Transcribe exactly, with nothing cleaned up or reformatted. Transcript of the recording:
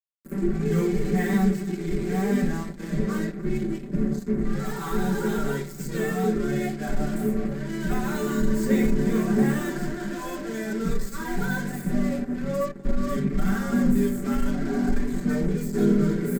No hands to be had out there. I really wish eyes are like starlight now. I want to take your hand over and look straight. Your mind is mine.